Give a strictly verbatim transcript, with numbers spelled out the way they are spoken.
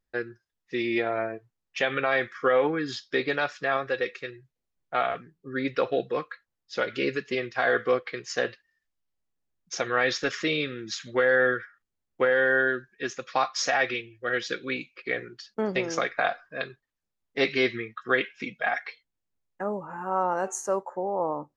the uh, Gemini Pro is big enough now that it can um, read the whole book. So I gave it the entire book and said, summarize the themes, where where is the plot sagging, where is it weak, and mm-hmm. things like that. And it gave me great feedback. Oh, wow, that's so cool.